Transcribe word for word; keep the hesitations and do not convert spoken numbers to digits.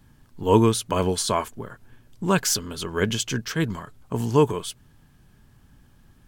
Logos Bible Software. Lexham is a registered trademark of Logos.